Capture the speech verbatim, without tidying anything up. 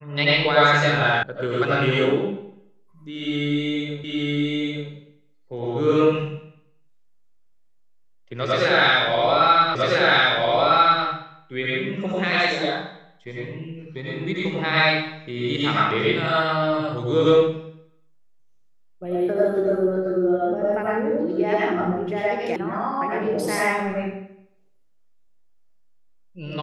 Nhanh qua xem là từ Văn Miếu đi đi Hồ Gươm thì nó sẽ là có nó sẽ là có tuyến không hai gì ạ, tuyến tuyến buýt không hai thì đi thẳng đến uh, Hồ Gươm. Vậy từ từ từ bên Văn Miếu Tự Giá mà mình ra cái chợ nó phải đi bộ xa không em?